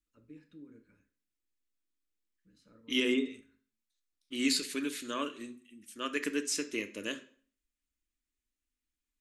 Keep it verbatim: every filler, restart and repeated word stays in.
Abertura, cara. Começaram uma E aí, abertura. e isso foi no final, no final da década de setenta, né?